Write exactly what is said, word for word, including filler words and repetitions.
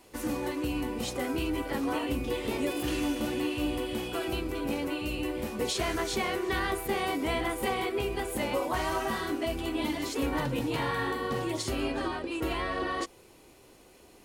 זומנים, משתנים, מתאמנים, יוצאים בונים, קונים בניינים, בשם השם נעשה, ננסה, נתנסה, בורא עולם בקניין, ישלים הבניין, ישלים הבניין.